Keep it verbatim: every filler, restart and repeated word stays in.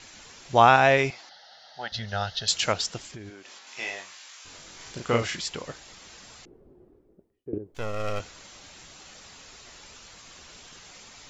Why would you not just trust the food in the grocery store? Shouldn't the